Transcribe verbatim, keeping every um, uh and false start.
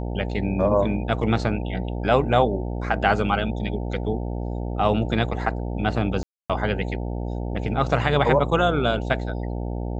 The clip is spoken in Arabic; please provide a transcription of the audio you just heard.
لكن اه. ممكن اكل مثلا، يعني لو لو حد عزم عليا ممكن اجيب جاتو، او ممكن اكل حتى مثلا بازوكا او حاجه زي كده. لكن اكتر حاجه بحب هو اكلها الفاكهه.